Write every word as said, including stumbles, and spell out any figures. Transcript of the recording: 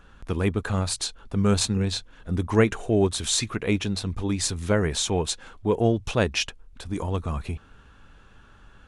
The labor castes, the mercenaries, and the great hordes of secret agents and police of various sorts were all pledged to the oligarchy.